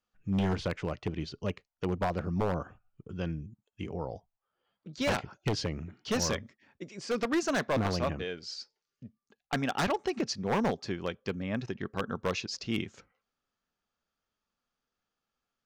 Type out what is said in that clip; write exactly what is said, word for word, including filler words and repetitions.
near sexual activities, like that would bother her more than the oral. Yeah. Like kissing. Kissing. So the reason I brought this up him. is, I mean, I don't think it's normal to like demand that your partner brush his teeth.